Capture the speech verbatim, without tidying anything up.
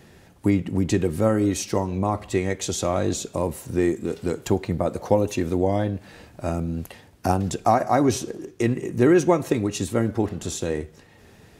We, we did a very strong marketing exercise of the, the, the talking about the quality of the wine. Um, and I, I was, in, there is one thing which is very important to say.